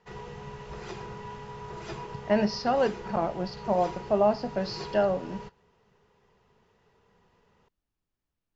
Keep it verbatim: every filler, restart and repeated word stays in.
And the solid part was called the Philosopher's Stone.